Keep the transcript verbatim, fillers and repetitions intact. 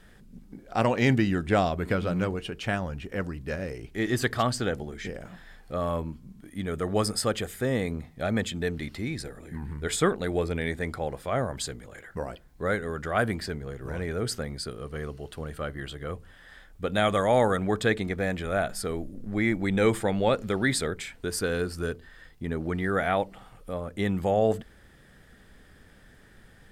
I don't envy your job because mm-hmm. I know it's a challenge every day. It's a constant evolution. Yeah. Um, you know, there wasn't such a thing. I mentioned M D Ts earlier. Mm-hmm. There certainly wasn't anything called a firearm simulator. Right. Right, or a driving simulator, right. Any of those things available twenty-five years ago. But now there are, and we're taking advantage of that. So we, we know from what the research that says that, you know, when you're out uh, involved,